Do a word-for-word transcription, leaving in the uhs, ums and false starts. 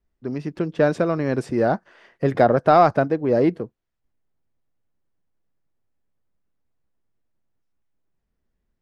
Tú me hiciste un chance a la universidad, el carro estaba bastante cuidadito.